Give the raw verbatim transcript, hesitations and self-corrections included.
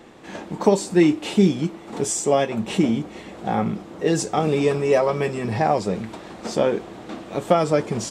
Of course, the key, the sliding key, um, is only in the aluminium housing. So, as far as I can see,